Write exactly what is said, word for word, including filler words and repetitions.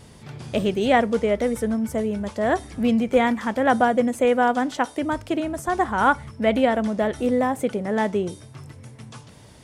එහිදී අර්බුදයට විසඳුම් සැවීමට වින්දිතයන් හට ලබා දෙන සේවාවන් ශක්තිමත් කිරීම සඳහා වැඩි අරමුදල් ඉල්ලා සිටින ලදී.